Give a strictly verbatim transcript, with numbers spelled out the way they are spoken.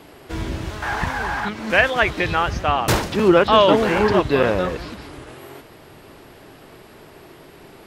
That like did not stop. Dude, I just oh, don't that.